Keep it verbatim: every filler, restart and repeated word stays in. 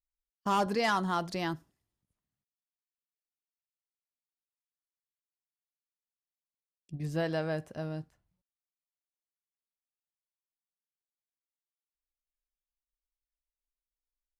Hadrian, Hadrian. Güzel, evet, evet.